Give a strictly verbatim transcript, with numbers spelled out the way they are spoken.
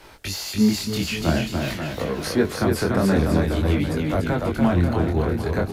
пессимистичная. Свет в конце тоннеля найти не видит. А как вот в маленьком городе, как